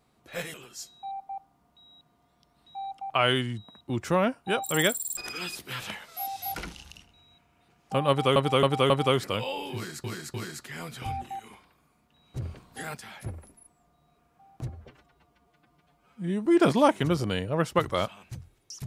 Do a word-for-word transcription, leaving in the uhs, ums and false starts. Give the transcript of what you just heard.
Payless. I will try. Yep, there we go. That's better. Don't overdose, overdose, overdose, overdose though. Always, always, always count on you. Can't I? He really does like him, doesn't he? I respect that.